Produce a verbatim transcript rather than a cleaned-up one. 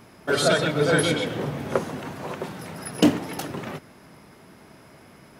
Our second position.